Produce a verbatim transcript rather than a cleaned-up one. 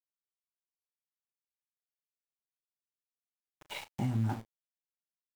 È una